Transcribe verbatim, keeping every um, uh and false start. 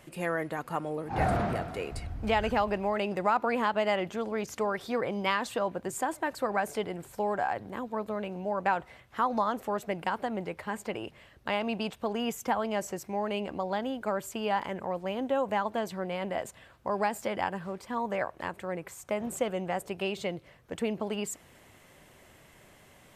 Karen dot com alert desk for the update. Yeah, Nicole, good morning. The robbery happened at a jewelry store here in Nashville, but the suspects were arrested in Florida. Now we're learning more about how law enforcement got them into custody. Miami Beach police telling us this morning Melanie Garcia and Orlando Valdez Hernandez were arrested at a hotel there after an extensive investigation between police